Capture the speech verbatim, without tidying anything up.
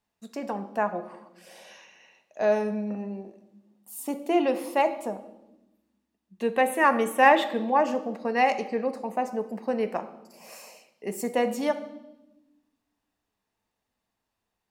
Tout est dans le tarot. Euh, c'était le fait de passer un message que moi je comprenais et que l'autre en face ne comprenait pas. C'est-à-dire